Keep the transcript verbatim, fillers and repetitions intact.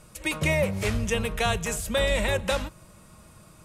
के इंजन का जिसमें है दम।